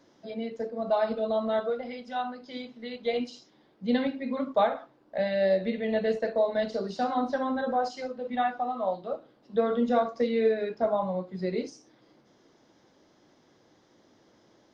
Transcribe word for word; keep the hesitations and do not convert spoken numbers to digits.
Yeni takıma dahil olanlar böyle heyecanlı, keyifli, genç, dinamik bir grup var. Ee, birbirine destek olmaya çalışan. Antrenmanlara başlayalı da bir ay falan oldu. Dördüncü haftayı tamamlamak üzereyiz.